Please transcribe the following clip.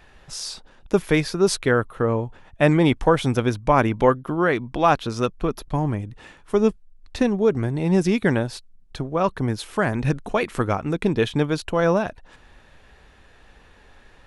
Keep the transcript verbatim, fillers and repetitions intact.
The face of the Scarecrow and many portions of his body bore great blotches of Put's pomade, for the Tin Woodman, in his eagerness to welcome his friend, had quite forgotten the condition of his toilette.